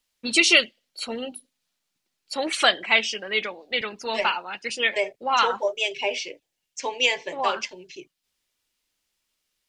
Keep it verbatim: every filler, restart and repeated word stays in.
你就是从从粉开始的那种那种做法吗？就是对，哇，从和面开始，从面粉到成品。